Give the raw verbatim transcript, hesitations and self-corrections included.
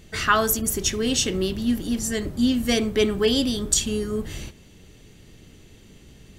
housing situation. Maybe you've even even been waiting to